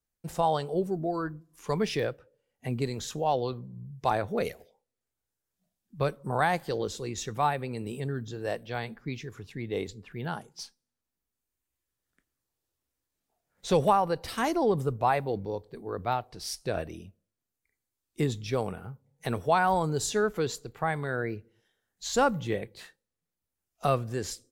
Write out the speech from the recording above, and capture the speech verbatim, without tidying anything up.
falling overboard from a ship and getting swallowed by a whale, but miraculously surviving in the innards of that giant creature for three days and three nights. So while the title of the Bible book that we're about to study is Jonah, and while on the surface the primary subject of this